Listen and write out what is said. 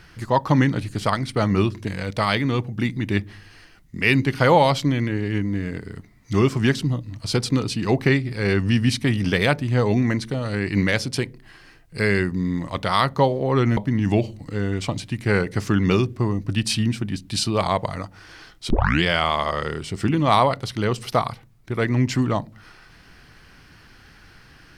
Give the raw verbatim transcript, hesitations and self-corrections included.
De kan godt komme ind, og de kan sagtens være med. Der er ikke noget problem i det. Men det kræver også en, en, noget for virksomheden at sætte sig ned og sige, okay, vi, vi skal lære de her unge mennesker en masse ting. Og der går den op i niveau, sådan så de kan, kan følge med på, på de teams, hvor de, de sidder og arbejder. Så det er selvfølgelig noget arbejde, der skal laves på start. Det er der ikke nogen tvivl om.